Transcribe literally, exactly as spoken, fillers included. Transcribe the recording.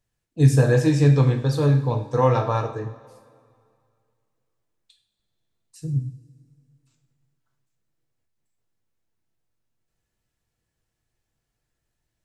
Y sale seiscientos mil pesos el control aparte. Sí.